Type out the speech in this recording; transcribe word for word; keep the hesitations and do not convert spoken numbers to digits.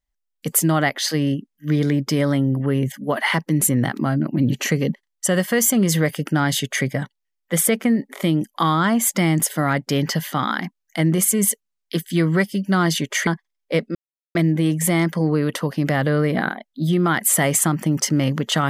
it's not actually really dealing with what happens in that moment when you're triggered. So the first thing is recognize your trigger. The second thing, I, stands for identify. And this is, if you recognize your trigger, it, and the example we were talking about earlier, you might say something to me which I